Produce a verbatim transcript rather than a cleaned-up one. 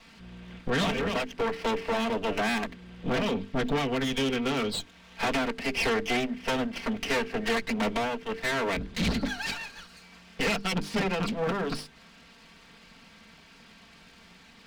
Really? Much more full throttle than that. Oh, like what? What are you doing in those? How about a picture of Gene Simmons from Kiss injecting my balls with heroin? Yeah, I'd say that's worse.